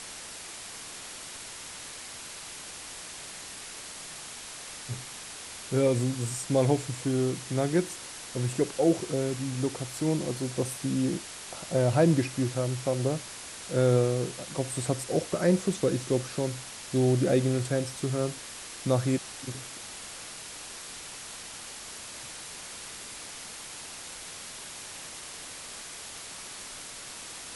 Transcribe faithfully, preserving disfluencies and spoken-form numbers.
Ja, also das ist mal Hoffen für die Nuggets. Aber ich glaube auch äh, die Lokation, also dass die äh, heimgespielt haben, Thunder, äh, glaubst du, das hat es auch beeinflusst? Weil ich glaube schon, so die eigenen Fans zu hören nach jedem.